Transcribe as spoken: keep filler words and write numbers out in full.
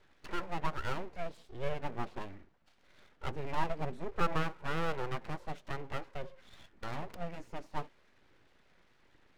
Kamen eigentlich jede Woche. Also ich meine, im Supermarkt war und an der Kasse stand, dachte ich, eigentlich ist das doch